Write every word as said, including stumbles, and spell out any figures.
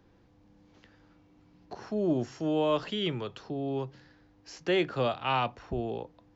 Coup for him to stake up